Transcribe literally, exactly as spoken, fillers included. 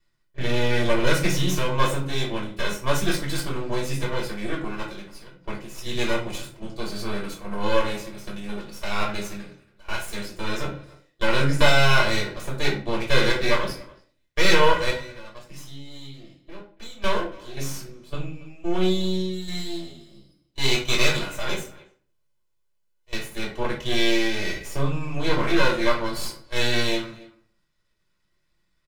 Eh, la verdad es que sí, son bastante bonitas, más si lo escuchas con un buen sistema de sonido y con una televisión, porque sí le da muchos puntos eso de los colores y los sonidos de los sables y los láseres y todo eso. La verdad es que está eh, bastante bonita de ver, digamos, pero eh, nada más que sí, yo opino que es, son muy de quererlas, ¿sabes? Este, porque son muy aburridas, digamos. Eh,